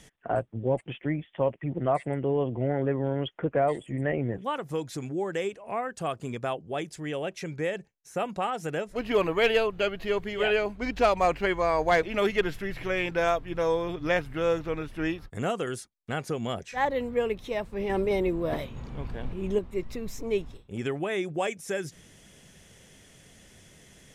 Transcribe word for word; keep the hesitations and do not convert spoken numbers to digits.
I walk the streets, talk to people, knock on doors, go in living rooms, cookouts, you name it. A lot of folks in Ward eight are talking about White's re-election bid, some positive. What you on the radio, W T O P yeah. radio? We can talk about Trayvon White. You know, he get the streets cleaned up, you know, less drugs on the streets. And others, not so much. I didn't really care for him anyway. Okay. He looked it too sneaky. Either way, White says